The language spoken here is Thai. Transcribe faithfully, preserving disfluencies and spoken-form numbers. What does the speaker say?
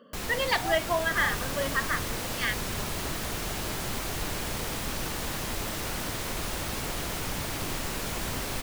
ก็นี่แหละกูเลยโทรมาหามันเลยทักหาคุณไง